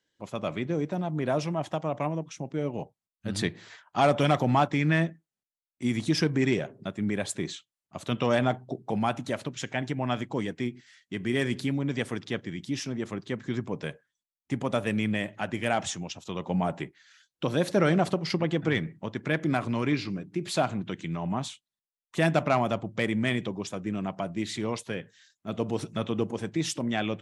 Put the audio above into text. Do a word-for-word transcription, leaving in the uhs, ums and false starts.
από αυτά τα βίντεο ήταν να μοιράζομαι αυτά τα πράγματα που χρησιμοποιώ εγώ. Έτσι. Mm. Άρα το ένα κομμάτι είναι η δική σου εμπειρία, να την μοιραστείς. Αυτό είναι το ένα κομμάτι και αυτό που σε κάνει και μοναδικό, γιατί η εμπειρία δική μου είναι διαφορετική από τη δική σου, είναι διαφορετική από οποιοδήποτε. Τίποτα δεν είναι αντιγράψιμο σε αυτό το κομμάτι. Το δεύτερο είναι αυτό που σου είπα και πριν, ότι πρέπει να γνωρίζουμε τι ψάχνει το κοινό μας, ποια είναι τα πράγματα που περιμένει τον Κωνσταντίνο να απαντήσει, ώστε να τον, να τον τοποθετήσει στο μυαλό του